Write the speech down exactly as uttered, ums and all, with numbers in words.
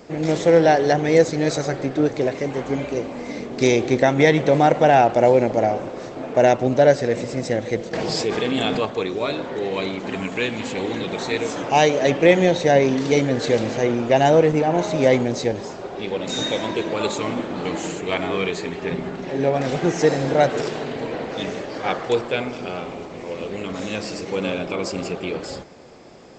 No solo la, las medidas, sino esas actitudes que la gente tiene que, que, que cambiar y tomar para, para, bueno, para, para apuntar hacia la eficiencia energética. ¿Se premian a todas por igual o hay primer premio, segundo, tercero? Hay, hay premios y hay, y hay menciones, hay ganadores, digamos, y hay menciones. Y bueno, justamente, ¿cuáles son los ganadores en este año? Lo van a conocer en un rato. ¿Apuestan a, o de alguna manera, si se pueden adelantar las iniciativas?